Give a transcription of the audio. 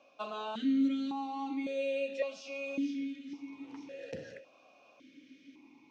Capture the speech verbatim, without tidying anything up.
من را می کشی